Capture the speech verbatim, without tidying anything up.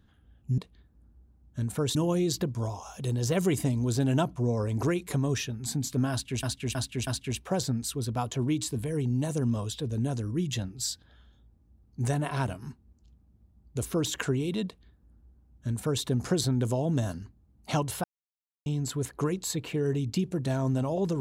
and first noised abroad, and as everything was in an uproar and great commotion, since the master's, master's, master's, master's presence was about to reach the very nethermost of the nether regions, then Adam, the first created and first imprisoned of all men, held fast with great security deeper down than all the